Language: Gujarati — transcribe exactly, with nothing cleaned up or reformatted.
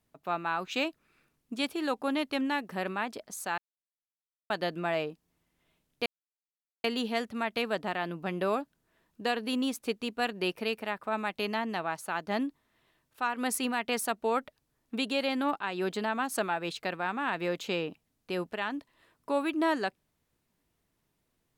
આપવામાં આવશે, જેથી લોકોને તેમના ઘરમાં જ સારી મદદ મળે. ટેલિહેલ્થ માટે વધારાનું ભંડોળ, દર્દીની સ્થિતિ પર દેખરેખ રાખવા માટેના નવા સાધન, ફાર્મસી માટે સપોર્ટ વગેરેનો આ યોજનામાં સમાવેશ કરવામાં આવ્યો છે. તે ઉપરાંત કોવિડના લક્ષણ